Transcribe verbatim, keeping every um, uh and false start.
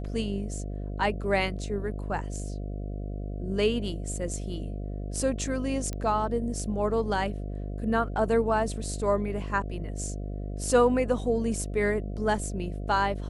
Please, I grant your request. Lady, says he, so truly as God in this mortal life could not otherwise restore me to happiness, so may the Holy Spirit bless me five